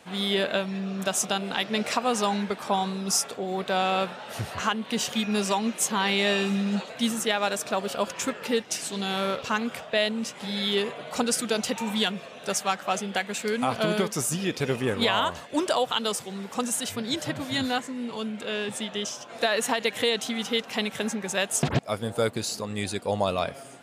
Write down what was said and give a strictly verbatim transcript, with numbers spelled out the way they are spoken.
Wie, ähm, dass du dann einen eigenen Coversong bekommst oder handgeschriebene Songzeilen. Dieses Jahr war das, glaube ich, auch Tripkit, so eine Punkband, die konntest du dann tätowieren. Das war quasi ein Dankeschön. Ach, du äh, durftest sie tätowieren? Wow. Ja, und auch andersrum. Du konntest dich von ihnen tätowieren lassen und äh, sie dich. Da ist halt der Kreativität keine Grenzen gesetzt. I've been focused on music all my life.